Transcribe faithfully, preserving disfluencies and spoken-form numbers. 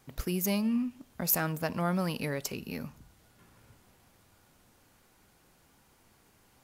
pleasing or sounds that normally irritate you.